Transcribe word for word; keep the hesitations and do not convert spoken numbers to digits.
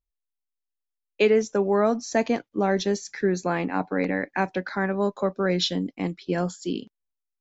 It is the world's second largest cruise line operator after Carnival Corporation and P L C.